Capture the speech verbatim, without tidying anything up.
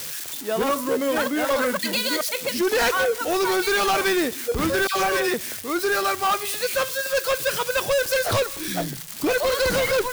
Yalan Romeo oluyor ama. Juliet oğlum öldürüyorlar beni. Öldürüyorlar beni. Öldürüyorlar mavi yüzü tam sözüme koş. Kapıda koyayım seni koy. Koy koy koy koy.